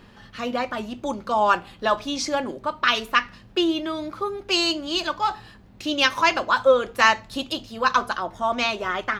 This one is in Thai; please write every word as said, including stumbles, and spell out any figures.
ให้ได้ไปญี่ปุ่นก่อนแล้วพี่เชื่อหนูก็ไปสักปีหนึ่งครึ่งปีอย่างนี้แล้วก็ทีเนี้ยค่อยแบบว่าเออจะคิดอีกทีว่าเอาจะเอาพ่อแม่ย้ายต่าง